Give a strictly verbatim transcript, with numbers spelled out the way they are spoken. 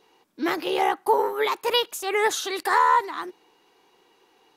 Man kan göra coola tricks i rutschkanan.